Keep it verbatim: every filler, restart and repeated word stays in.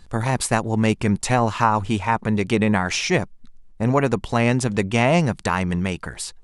Perhaps that will make him tell how he happened to get in our ship, and what are the plans of the gang of diamond makers.